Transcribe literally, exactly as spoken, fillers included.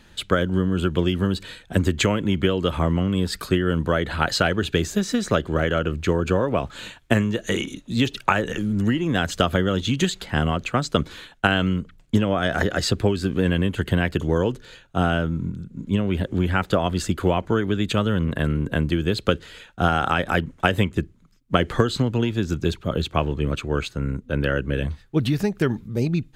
spread rumors or believe rumors, and to jointly build a harmonious, clear and bright cyberspace. This is like right out of George Orwell. And uh, just I, reading that stuff, I realized you just cannot trust them. Um, you know, I, I suppose in an interconnected world, um, you know, we ha- we have to obviously cooperate with each other and, and, and do this. But uh, I, I I think that my personal belief is that this pro- is probably much worse than, than they're admitting. Well, do you think there may be